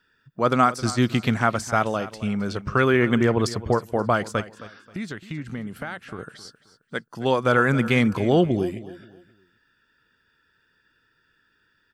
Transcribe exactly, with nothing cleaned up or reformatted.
whether or not Suzuki can have a satellite team, is Aprilia going to be able to support four bikes? Like, these are huge manufacturers that glo- that are in the game globally.